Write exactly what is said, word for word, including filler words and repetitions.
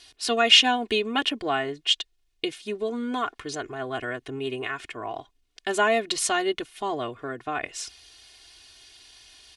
so I shall be much obliged if you will not present my letter at the meeting after all, as I have decided to follow her advice.